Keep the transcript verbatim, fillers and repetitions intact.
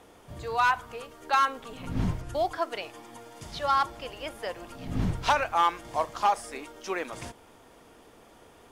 जो आपके काम की है, वो खबरें जो आपके लिए जरूरी है, हर आम और खास से जुड़े मसले।